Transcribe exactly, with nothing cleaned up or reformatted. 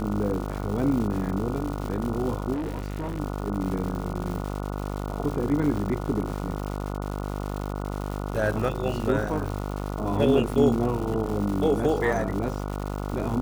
الاخوان نولان، لان هو اخوه اصلا اخوه تقريبا اللي بيكتب الافلام. ده دماغهم دماغهم فوق فوق فوق يعني. لا هم